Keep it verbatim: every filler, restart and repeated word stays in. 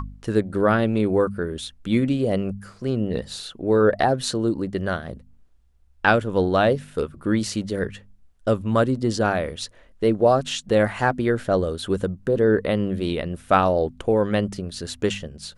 To the grimy workers, beauty and cleanness were absolutely denied. Out of a life of greasy dirt, of muddy desires, they watched their happier fellows with a bitter envy and foul, tormenting suspicions.